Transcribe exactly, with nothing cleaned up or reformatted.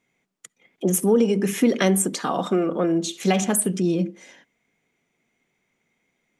in das wohlige Gefühl einzutauchen. Und vielleicht hast du die